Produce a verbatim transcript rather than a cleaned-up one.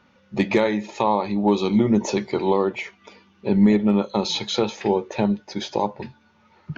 The guy thought he was a lunatic at large and made an, a successful attempt to stop him.